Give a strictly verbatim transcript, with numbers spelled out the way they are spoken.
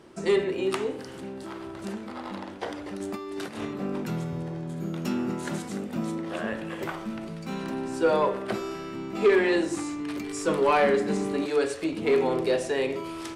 And easy. Alright. So here is some wires. This is the U S B cable, I'm guessing.